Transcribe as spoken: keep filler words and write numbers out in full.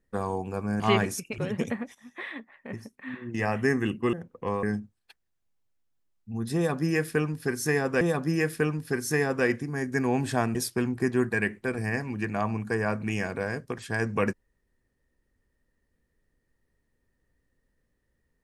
रहा होऊंगा मैं, जी हाँ बिल्कुल। इसकी इसकी यादें बिल्कुल। और मुझे अभी ये फिल्म फिर से याद आई अभी ये फिल्म फिर से याद आई थी। मैं एक दिन ओम शांति, इस फिल्म के जो डायरेक्टर हैं, मुझे नाम उनका याद नहीं आ रहा है, पर शायद बड़े